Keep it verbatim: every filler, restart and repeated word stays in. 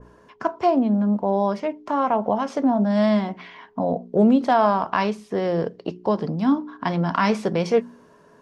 카페인 있는 거 싫다라고 하시면은 어 오미자 아이스 있거든요. 아니면 아이스 매실